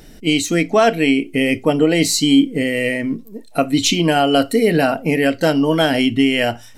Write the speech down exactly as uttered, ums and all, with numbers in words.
I suoi quadri, eh, quando lei si eh, avvicina alla tela, in realtà non ha idea